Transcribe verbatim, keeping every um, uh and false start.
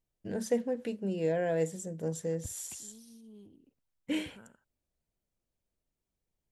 No sé, es muy pick me girl a veces, entonces... Y... Ajá.